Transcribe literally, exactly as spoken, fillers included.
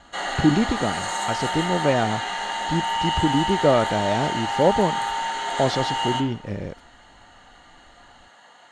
politikerne. Altså det må være de, de politikere, der er i et forbund, og så selvfølgelig øh,